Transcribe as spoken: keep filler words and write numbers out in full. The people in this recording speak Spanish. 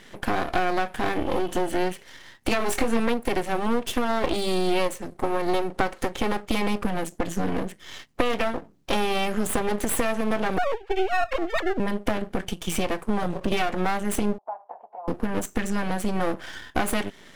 a Lacan. Entonces digamos que eso me interesa mucho y eso, como el impacto que uno tiene con las personas. Pero eh, justamente estoy haciendo la maestría mental porque quisiera como ampliar más ese impacto que tengo con las personas y no hacer